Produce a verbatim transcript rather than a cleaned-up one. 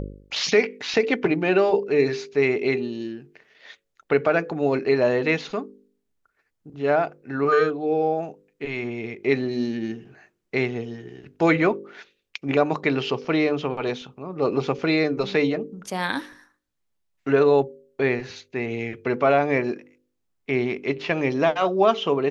Sé, sé que primero este, el, preparan como el, el aderezo, ya luego eh, el, el pollo, digamos que lo sofríen sobre eso, ¿no? Lo, lo sofríen, lo sellan, Ya. luego este, preparan el, eh, echan el agua sobre